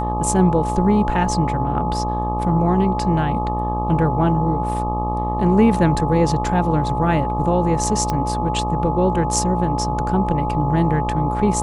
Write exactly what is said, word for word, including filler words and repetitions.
assemble three passenger mobs from morning to night under one roof, and leave them to raise a traveler's riot with all the assistance which the bewildered servants of the company can render to increase